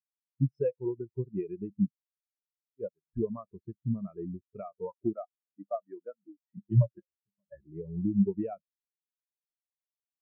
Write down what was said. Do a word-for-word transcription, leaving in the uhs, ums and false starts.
Il secolo del Corriere dei Piccoli, il più amato settimanale illustrato a cura di Fabio Garducci e Matteo Simonelli. È un lungo viaggio.